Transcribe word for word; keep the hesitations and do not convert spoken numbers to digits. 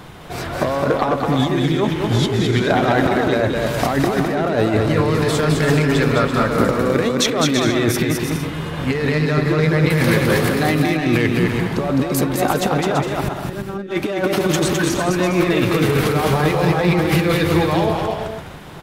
और आप ये ये यार आर्टिकल है आर्टिकल क्या है ये वो डिस्टेंस ट्रेनिंग चल रहा स्टार्ट कर रेंज कौन सी है इसकी ये रेंज आपको नाइनटीन हंड्रेड तो आप देख सकते हैं। अच्छा भैया लेके आए तो कुछ डिस्काउंट देंगे नहीं? बिल्कुल आप भाई भाई वीडियो के थ्रू आओ